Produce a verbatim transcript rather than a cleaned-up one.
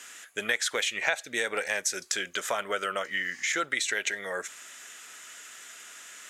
The next question you have to be able to answer to define whether or not you should be stretching or